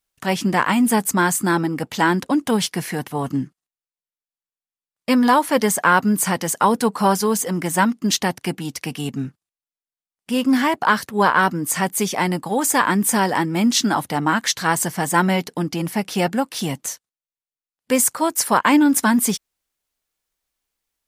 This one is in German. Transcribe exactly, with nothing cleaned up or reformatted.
entsprechende Einsatzmaßnahmen geplant und durchgeführt wurden. Im Laufe des Abends hat es Autokorsos im gesamten Stadtgebiet gegeben. Gegen halb acht Uhr abends hat sich eine große Anzahl an Menschen auf der Markstraße versammelt und den Verkehr blockiert. Bis kurz vor einundzwanzig